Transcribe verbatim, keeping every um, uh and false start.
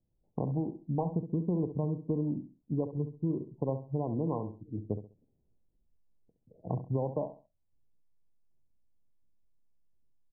Yani bu bahsettiğim şeyle piramitlerin yapılışı sırası falan değil mi aynı şekilde? Aslında orada